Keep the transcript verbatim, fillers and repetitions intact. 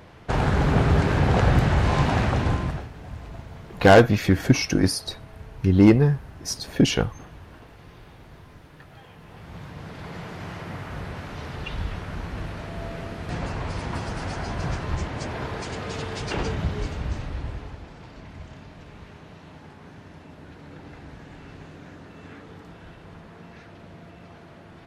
Egal wie viel Fisch du isst, Helene ist Fischer.